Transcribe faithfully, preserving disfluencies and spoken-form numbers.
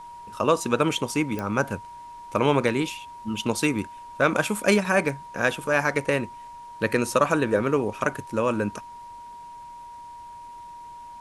خلاص يبقى ده مش نصيبي عامة. طالما ما جاليش مش نصيبي. فاهم؟ اشوف اي حاجة، اشوف اي حاجة تاني. لكن الصراحة اللي بيعملوا حركة اللي هو الانتحار